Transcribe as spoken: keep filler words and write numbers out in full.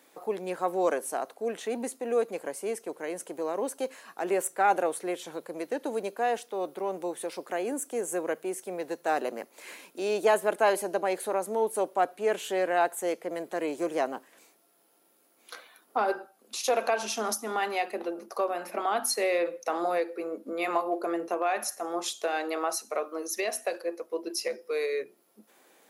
Пакуль не гаворыцца, адкуль чый беспілотнік, расійскі, украінскі, беларускі, але з кадраў следчага камітэту вынікае, што дрон быў усё ж украінскі з еўрапейскімі дэталямі. І я звяртаюся да маіх суразмоўцаў па першай рэакцыі каментары. Юльяна. Щиро кажучи, у нас немає ніякої додаткової інформації, тому якби не можу коментувати, тому що немає справедливих звісток, це будуть якби